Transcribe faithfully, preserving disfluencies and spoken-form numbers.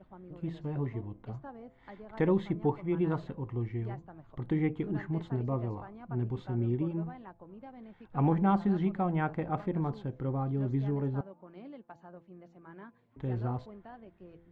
svého života, kterou si po chvíli zase odložil, protože tě už moc nebavila, nebo se mýlím? A možná si říkal nějaké afirmace, prováděl vizualizace té zásady.